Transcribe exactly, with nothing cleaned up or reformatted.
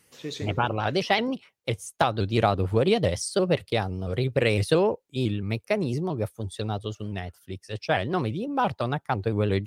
Sì, se ne sì. parla da decenni, è stato tirato fuori adesso perché hanno ripreso il meccanismo che ha funzionato su Netflix, cioè il nome di Tim Burton accanto a quello di